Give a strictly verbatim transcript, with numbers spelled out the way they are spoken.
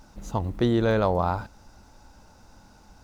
สองปีเลยเหรอวะ